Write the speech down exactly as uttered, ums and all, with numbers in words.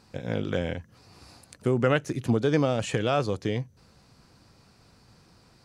והוא באמת התמודד עם השאלה הזאת,